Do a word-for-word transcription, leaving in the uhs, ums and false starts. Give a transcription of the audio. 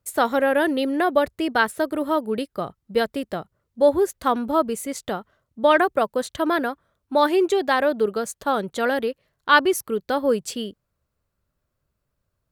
ସହରର ନିମ୍ନବର୍ତ୍ତୀ ବାସଗୃହଗୁଡ଼ିକ ବ୍ୟତୀତ ବହୁ ସ୍ତମ୍ଭ ବିଶିଷ୍ଟ ବଡ଼ ପ୍ରକୋଷ୍ଠମାନ ମହେଞ୍ଜୋଦାରୋ ଦୁର୍ଗସ୍ଥ ଅଞ୍ଚଳରେ ଆବିଷ୍କୃତ ହୋଇଛି ।